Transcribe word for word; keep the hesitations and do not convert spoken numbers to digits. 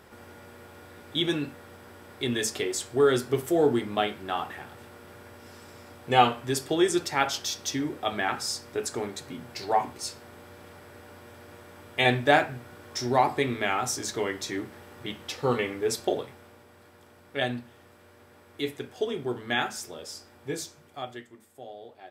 Even in this case, whereas before we might not have. Now, this pulley is attached to a mass that's going to be dropped. And that dropping mass is going to be turning this pulley. And if the pulley were massless, this object would fall at